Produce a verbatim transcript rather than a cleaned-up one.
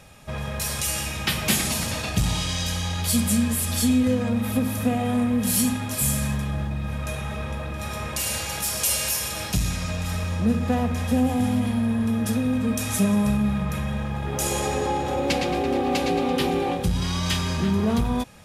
Qui disent qu'il faut faire vite. Ne pas perdre de temps.